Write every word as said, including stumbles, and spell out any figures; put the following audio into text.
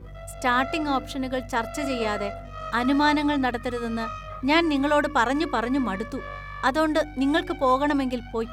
Starting ഓപ്ഷനുകൾ ചർച്ച ചെയ്യാതെ അനുമാനങ്ങൾ നടത്തരുതെന്ന് ഞാൻ നിങ്ങളോട് പറഞ്ഞു പറഞ്ഞു മടുത്തു. അതോണ്ട് നിങ്ങൾക്ക് പോകണമെങ്കിൽ പൊയ്ക്കോ.